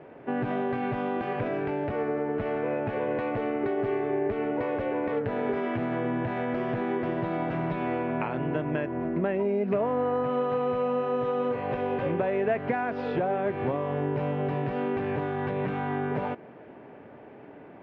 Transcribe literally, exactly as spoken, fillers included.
And I met my love by the cash yard wall.